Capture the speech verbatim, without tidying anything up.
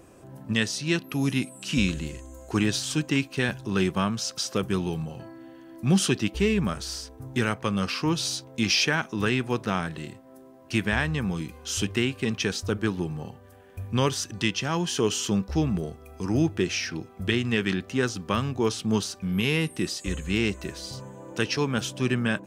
nes jie turi kylį, kuris suteikia laivams stabilumo. Mūsų tikėjimas yra panašus į šią laivo dalį, gyvenimui suteikiančią stabilumo. Nors didžiausios sunkumų, rūpesčių bei nevilties bangos mus mėtys ir vėtys, tačiau mes turime